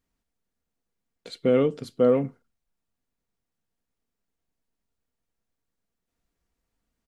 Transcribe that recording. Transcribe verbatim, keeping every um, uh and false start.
Te espero, te espero.